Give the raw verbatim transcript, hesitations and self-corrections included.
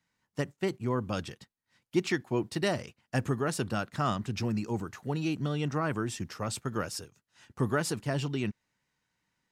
that fit your budget. Get your quote today at Progressive dot com to join the over twenty-eight million drivers who trust Progressive. Progressive Casualty and